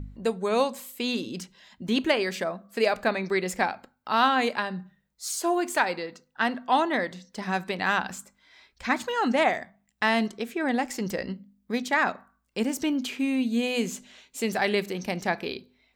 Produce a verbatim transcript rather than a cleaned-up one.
the world feed the player show for the upcoming Breeders' Cup. I am so excited and honoured to have been asked. Catch me on there. And if you're in Lexington, reach out. It has been two years since I lived in Kentucky.